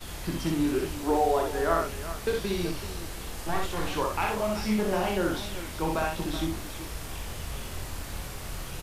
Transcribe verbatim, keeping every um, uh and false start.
continue to roll like they are. Could be, long story short, I don't want to see the Niners go back to the Super Bowl.